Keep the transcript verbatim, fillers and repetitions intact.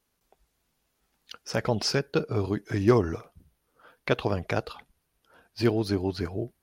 cinquante-sept rue Yolle, quatre-vingt-quatre, zéro zéro zéro